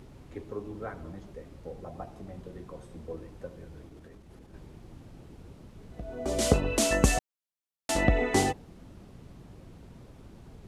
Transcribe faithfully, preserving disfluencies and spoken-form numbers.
che produrranno nel tempo l'abbattimento dei costi in bolletta per gli utenti.